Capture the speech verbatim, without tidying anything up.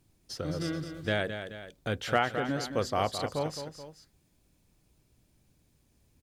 Mm-hmm. that attractiveness plus obstacles